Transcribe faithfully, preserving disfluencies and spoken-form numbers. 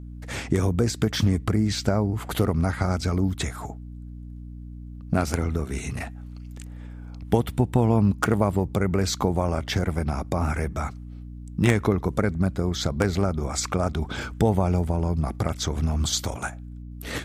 Jeho bezpečný prístav, v ktorom nachádzal útechu. Nazrel do Víne. Pod popolom krvavo prebleskovala červená pahreba. Niekoľko predmetov sa bez ľadu a skladu povaľovalo na pracovnom stole.